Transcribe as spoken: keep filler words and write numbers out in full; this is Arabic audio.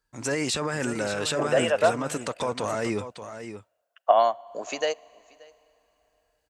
زي شبه ال شبه ودايره بقى. التزامات التقاطع، ايوه. اه وفي دايره